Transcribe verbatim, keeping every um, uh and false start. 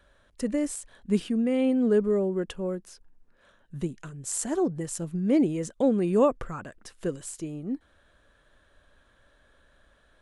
To this the humane liberal retorts, "The unsettledness of many is only your product, Philistine."